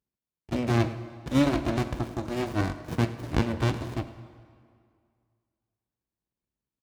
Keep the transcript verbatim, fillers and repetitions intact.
In der Bioelektrophorese wirkt eine deutliche